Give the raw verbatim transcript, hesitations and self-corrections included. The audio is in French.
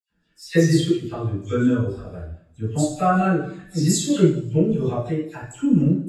Celles et ceux qui parlent de bonheur au travail, je pense pas mal. C'est sûr que bon de rappeler à tout le monde